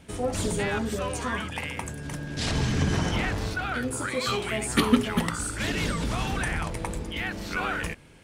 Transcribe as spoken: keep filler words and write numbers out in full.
Forces are under attack. Yes, sir. Insufficient rescue gas. Ready to roll out. Yes, sir.